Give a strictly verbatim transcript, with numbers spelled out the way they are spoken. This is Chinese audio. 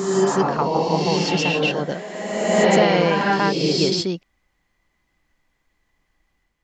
思考好过后，就像你说的，在它也是一